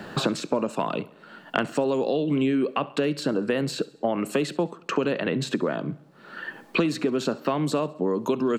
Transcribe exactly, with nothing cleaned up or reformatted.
and Spotify, and follow all new updates and events on Facebook, Twitter, and Instagram. Please give us a thumbs up or a good review